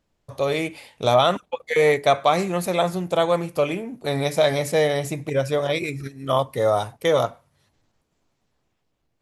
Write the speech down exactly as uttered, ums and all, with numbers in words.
Estoy lavando porque capaz y no se lanza un trago de Mistolín en esa, en ese, en esa inspiración ahí. Y dice, no, qué va, qué va.